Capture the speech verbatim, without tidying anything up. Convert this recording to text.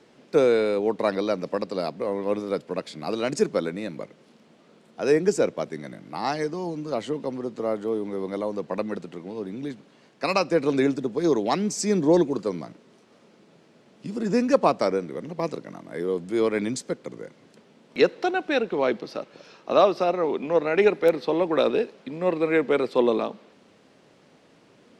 ஓட்டுறாங்கல்ல அந்த படத்தில் அப்புறம் வருதுராஜ் ப்ரொடக்ஷன் அதில் நடிச்சிருப்பேன்ல நீ எம்பார் அதை எங்கே சார் பார்த்தீங்கன்னு நான் ஏதோ வந்து அசோக் அமிர்தராஜோ இவங்க இவங்கெல்லாம் வந்து படம் எடுத்துகிட்டு இருக்கும்போது ஒரு இங்கிலீஷ் கன்னடா தேட்டர் வந்து இழுத்துட்டு போய் ஒரு ஒன் சீன் ரோல் கொடுத்துருந்தாங்க இவர் இது எங்கே பார்த்தாருன்னு பார்த்துருக்கேன் நான் ஒரு இன்ஸ்பெக்டர் தான் எத்தனை பேருக்கு வாய்ப்பு சார் அதாவது சார் இன்னொரு நடிகர் பேர் சொல்லக்கூடாது இன்னொரு நடிகர் பேரை சொல்லலாம்